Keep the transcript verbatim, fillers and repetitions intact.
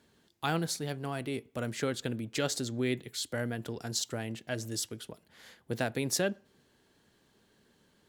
I honestly have no idea, but I'm sure it's going to be just as weird, experimental, and strange as this week's one. With that being said,